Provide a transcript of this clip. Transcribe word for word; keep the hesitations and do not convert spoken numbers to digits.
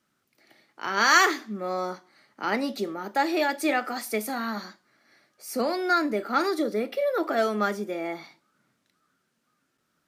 ああ、もう、兄貴また部屋散らかしてさ。そんなんで彼女できるのかよ、マジで。